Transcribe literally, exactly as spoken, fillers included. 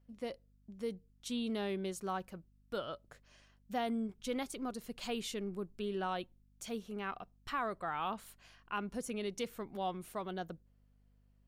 that the genome is like a book, then genetic modification would be like taking out a paragraph and putting in a different one from another